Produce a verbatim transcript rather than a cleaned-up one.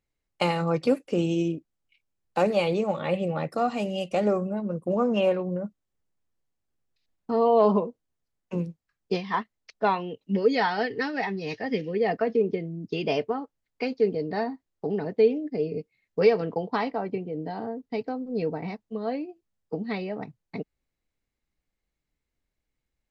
À, hồi trước thì ở nhà với ngoại thì ngoại có hay nghe cải lương á, mình cũng có nghe luôn nữa. Ồ, Ừ. vậy hả? Còn bữa giờ á, nói về âm nhạc á, thì bữa giờ có chương trình Chị Đẹp á, cái chương trình đó cũng nổi tiếng, thì bữa giờ mình cũng khoái coi chương trình đó, thấy có nhiều bài hát mới cũng hay á bạn.